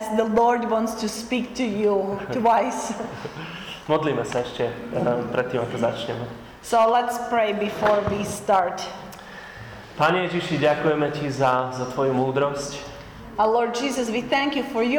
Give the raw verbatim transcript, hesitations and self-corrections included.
The Lord wants to speak to you twice. Modlíme sa ešte um, predtým, ako začneme. So let's pray before we start. Pane Ježiši, ďakujeme Ti za, za Tvoju múdrosť. Uh, Lord Jesus, we thank you for your